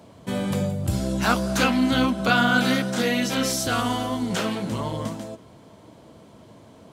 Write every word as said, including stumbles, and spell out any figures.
How come nobody plays the song no more?